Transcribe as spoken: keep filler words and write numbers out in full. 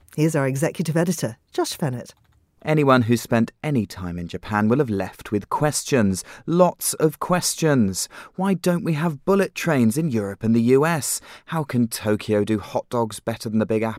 Here's our executive editor, Josh Fennett. Anyone who spent any time in Japan will have left with questions. Lots of questions. Why don't we have bullet trains in Europe and the U S? How can Tokyo do hot dogs better than the Big Apple?